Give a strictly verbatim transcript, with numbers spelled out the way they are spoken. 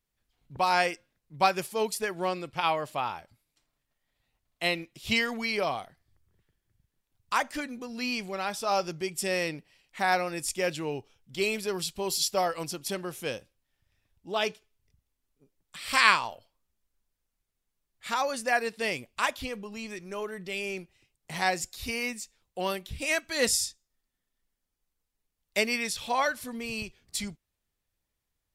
by by the folks that run the Power Five. And here we are. I couldn't believe when I saw the Big Ten had on its schedule games that were supposed to start on September fifth. Like, how? How is that a thing? I can't believe that Notre Dame has kids on campus. And it is hard for me to